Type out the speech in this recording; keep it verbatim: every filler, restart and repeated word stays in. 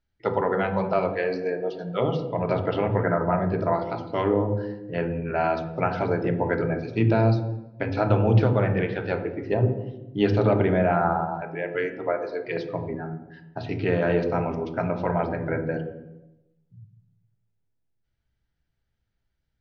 por lo que me han contado que es de dos en dos con otras personas, porque normalmente trabajas solo en las franjas de tiempo que tú necesitas, pensando mucho con la inteligencia artificial. Y esto es la primera, el primer proyecto parece ser que es combinado. Así que ahí estamos buscando formas de emprender.